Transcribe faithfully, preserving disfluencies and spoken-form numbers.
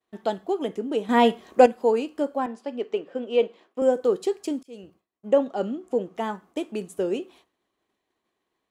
toàn quốc lần thứ mười hai, đoàn khối cơ quan doanh nghiệp tỉnh Hưng Yên vừa tổ chức chương trình Đông ấm vùng cao Tết biên giới